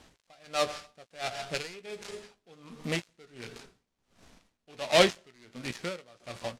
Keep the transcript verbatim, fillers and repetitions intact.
Dass, dass er redet und mich berührt. Oder euch berührt und ich höre was davon.